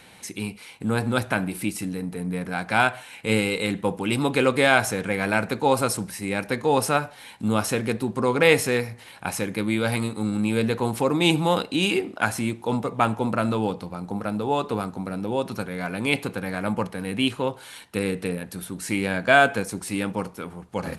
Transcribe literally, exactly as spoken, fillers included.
Sí, no es, no es tan difícil de entender. Acá eh, el populismo que lo que hace es regalarte cosas, subsidiarte cosas, no hacer que tú progreses, hacer que vivas en un nivel de conformismo y así comp- van comprando votos, van comprando votos, van comprando votos, te regalan esto, te regalan por tener hijos, te, te, te subsidian acá, te subsidian por, por